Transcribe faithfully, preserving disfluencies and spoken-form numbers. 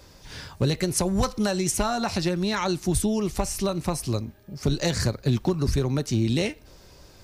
ولكن صوتنا لصالح جميع الفصول فصلا فصلا، وفي الآخر الكل في رمته لا.